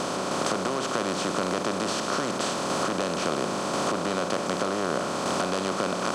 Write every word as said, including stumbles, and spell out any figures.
For those credits, you can get a discrete credentialing, could be in a technical area, and then you can